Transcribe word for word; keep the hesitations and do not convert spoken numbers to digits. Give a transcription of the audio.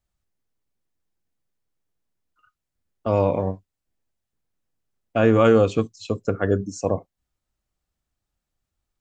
اه اه. ايوه ايوه، شفت شفت الحاجات دي الصراحه.